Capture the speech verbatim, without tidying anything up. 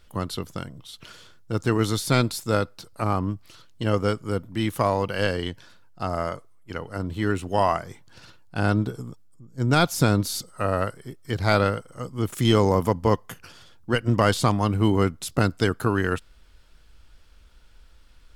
consequence of things. That there was a sense that, um, you know, that, that B followed A, uh, you know, and here's why. And in that sense, uh, it had a, a the feel of a book written by someone who had spent their career